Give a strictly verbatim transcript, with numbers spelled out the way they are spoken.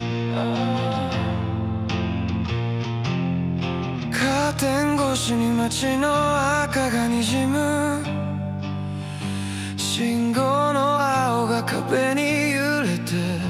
カーテン越しに街の赤がにじむ、信号の青が壁に揺れて